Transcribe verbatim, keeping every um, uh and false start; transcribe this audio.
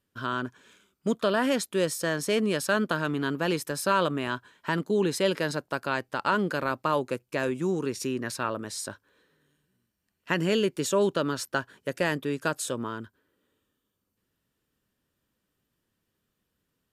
mutta lähestyessään sen ja Santahaminan välistä salmea hän kuuli selkänsä takaa, että ankara pauke käy juuri siinä salmessa. Hän hellitti soutamasta ja kääntyi katsomaan.